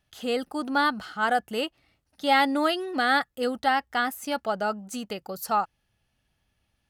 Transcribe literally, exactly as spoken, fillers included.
खेलकुदमा भारतले क्यानोइङमा एउटा काँस्य पदक जितेको छ।